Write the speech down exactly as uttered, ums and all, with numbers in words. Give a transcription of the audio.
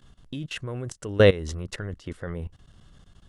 Each moment's delay is an eternity for me.